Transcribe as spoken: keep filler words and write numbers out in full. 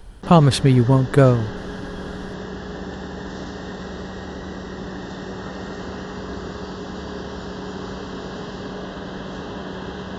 Promise me you won't go.